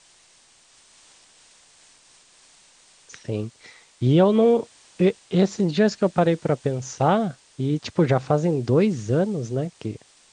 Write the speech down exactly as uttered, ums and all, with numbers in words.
Sim. E eu não. e- Esses dias que eu parei para pensar, e tipo, já fazem dois anos, né, que